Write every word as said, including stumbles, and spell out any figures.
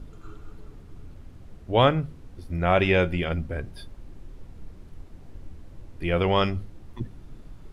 One is Nadia the Unbent. The other one